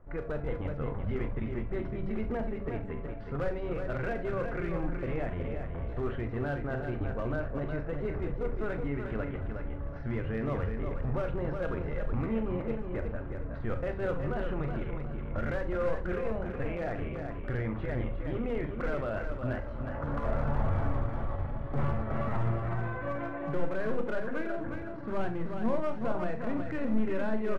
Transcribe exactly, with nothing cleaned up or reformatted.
По пятницу в девять тридцать пять и девятнадцать тридцать. С вами Радио Крым Реалии. Слушайте нас на средних волнах на частоте пятьсот сорок девять килогерц. Свежие новости, важные события, мнения экспертов. Все это в нашем эфире. Радио Крым Реалии. Крымчане имеют право знать. Доброе утро, Крым! С вами снова самое крымское в мире радио